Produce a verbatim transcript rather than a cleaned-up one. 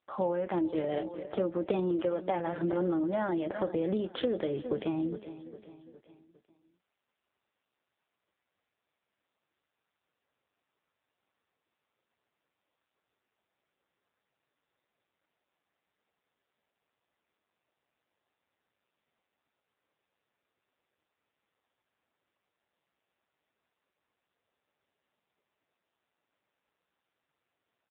我也感觉这部电影给我带来很多能量，也特别励志的一部电影。